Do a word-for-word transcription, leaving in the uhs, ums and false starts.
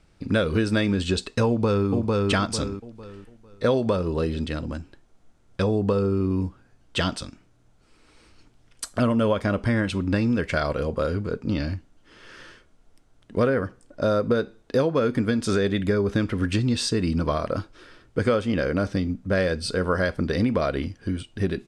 No, his name is just Elbow, Elbow Johnson. Elbow, Elbow, Elbow, ladies and gentlemen. Elbow Johnson. I don't know what kind of parents would name their child Elbow, but, you know, whatever. Uh, but Elbow convinces Eddie to go with him to Virginia City, Nevada, because, you know, nothing bad's ever happened to anybody who's hit it